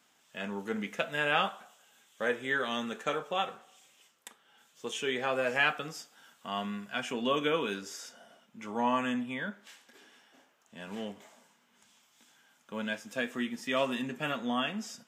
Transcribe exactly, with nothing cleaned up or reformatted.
And we're going to be cutting that out right here on the cutter plotter. So let's show you how that happens. Um, actual logo is drawn in here, and we'll go in nice and tight for you. You can see all the independent lines